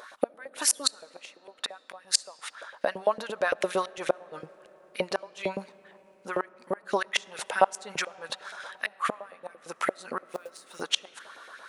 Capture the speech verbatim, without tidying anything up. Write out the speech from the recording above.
When breakfast was over, she walked out by herself and wandered about the village of Allenham, indulging the re- recollection of past enjoyment and crying over the present reverse for the chief.